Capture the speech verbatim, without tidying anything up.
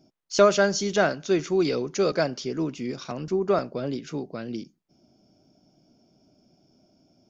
萧山西站最初由浙赣铁路局杭诸段管理处管理。